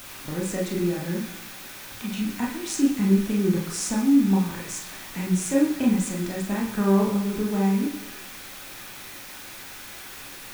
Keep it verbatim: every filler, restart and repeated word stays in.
Laura said to the other, "Did you ever see anything look so modest and so innocent as that girl over the way?"